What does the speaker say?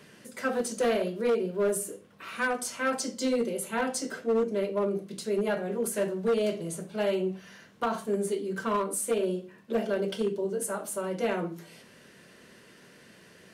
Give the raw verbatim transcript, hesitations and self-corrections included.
Cover today really was how to, how to do this, how to coordinate one between the other, and also the weirdness of playing buttons that you can't see, let alone a keyboard that's upside down.